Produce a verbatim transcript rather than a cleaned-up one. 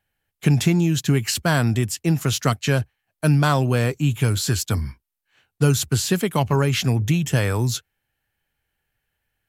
continues to expand its infrastructure and malware ecosystem. Those specific operational details